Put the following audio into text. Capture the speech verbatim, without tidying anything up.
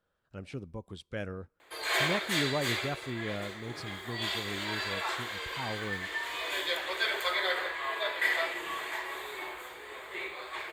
and I'm sure the book was better. Haneke, you're right, he definitely uh, made some movies over the years that had certain power and